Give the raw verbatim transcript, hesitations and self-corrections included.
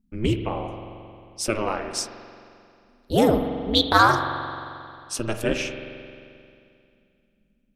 Meatball, said Elias. You, Meatball, said the fish.